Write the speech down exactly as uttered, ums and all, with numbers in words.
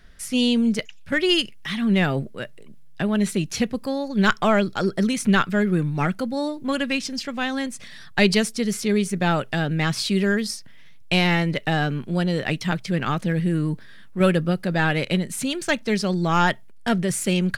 seemed pretty, I don't know, I want to say typical, not or at least not very remarkable motivations for violence. I just did a series about uh, mass shooters, and um, one of the, I talked to an author who wrote a book about it, and it seems like there's a lot of the same